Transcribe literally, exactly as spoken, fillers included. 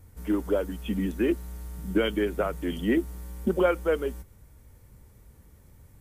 que vous pouvez l'utiliser dans des ateliers qui pourraient permettre